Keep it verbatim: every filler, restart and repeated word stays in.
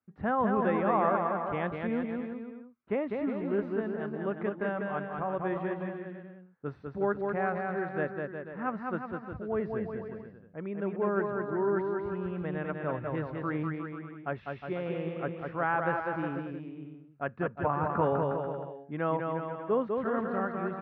tell who they are, can't you? Can't you listen and look at them on television? The sportscasters that have such poison. I mean, the words worst team in N F L history, a shame, a travesty, a debacle. You know, those terms aren't used